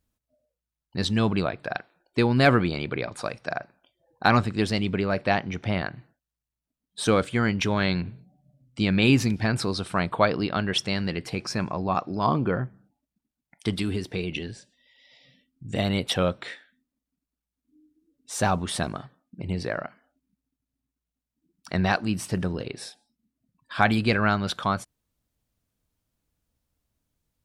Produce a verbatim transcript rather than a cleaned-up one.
There's nobody like that. There will never be anybody else like that. I don't think there's anybody like that in Japan. So if you're enjoying the amazing pencils of Frank Quitely, understand that it takes him a lot longer to do his pages than it took Sal Buscema in his era. And that leads to delays. How do you get around this constant?